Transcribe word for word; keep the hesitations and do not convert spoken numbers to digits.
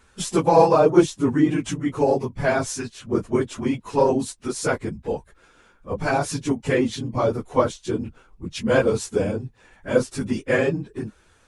First of all, I wish the reader to recall the passage with which we closed the second book, a passage occasioned by the question which met us then as to the end in